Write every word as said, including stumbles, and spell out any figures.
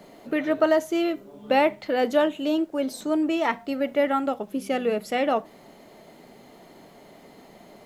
P P S C B E T result link will soon be activated on the official website of